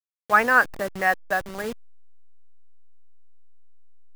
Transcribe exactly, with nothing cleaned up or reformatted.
"Why not?" said Ned suddenly.